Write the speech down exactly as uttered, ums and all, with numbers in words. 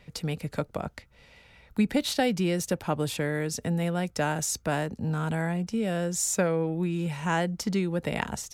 to make a cookbook. We pitched ideas to publishers, and they liked us, but not our ideas, so we had to do what they asked.